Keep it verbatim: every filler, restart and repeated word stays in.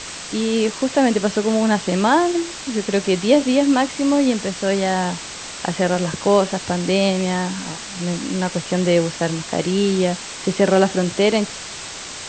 Y justamente pasó como una semana, yo creo que diez días máximo y empezó ya a cerrar las cosas, pandemia, a- una una cuestión de usar mascarilla, se cerró la frontera.